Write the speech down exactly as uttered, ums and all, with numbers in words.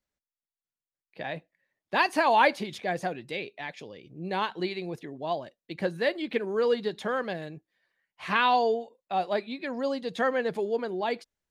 Okay. That's how I teach guys how to date, actually, not leading with your wallet, because then you can really determine how, uh, like, you can really determine if a woman likes